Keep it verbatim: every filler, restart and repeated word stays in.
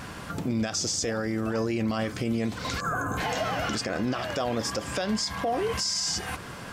necessary, really, in my opinion. I'm just gonna knock down its defense points.